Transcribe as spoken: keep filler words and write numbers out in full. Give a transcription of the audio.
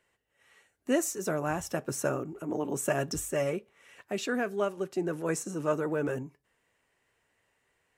This is our last episode, I'm a little sad to say. I sure have loved lifting the voices of other women.